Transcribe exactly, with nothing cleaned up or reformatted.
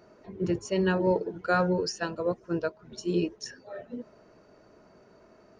ndetse nabo ubwabo usanga bakunda kubyiyita.